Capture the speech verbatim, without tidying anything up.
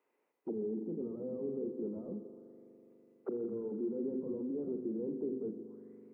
Increíble que no lo habíamos mencionado, pero vino aquí a Colombia residente y fue